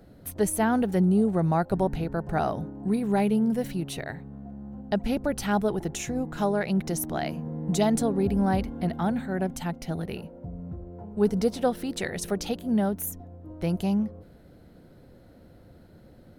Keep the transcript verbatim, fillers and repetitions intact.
It's the sound of the new Remarkable Paper Pro, rewriting the future. A paper tablet with a true color ink display, gentle reading light, and unheard of tactility. With digital features for taking notes, thinking,